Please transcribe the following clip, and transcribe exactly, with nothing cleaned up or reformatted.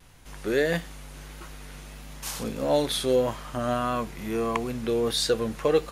We also have your Windows seven protocol.